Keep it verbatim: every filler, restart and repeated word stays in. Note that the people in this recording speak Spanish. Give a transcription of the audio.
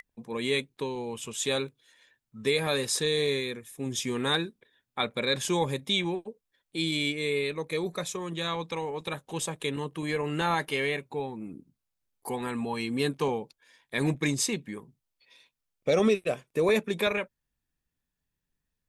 proyecto social deja de ser funcional al perder su objetivo y eh, lo que busca son ya otro- otras cosas que no tuvieron nada que ver con, con el movimiento en un principio. Pero mira, te voy a explicar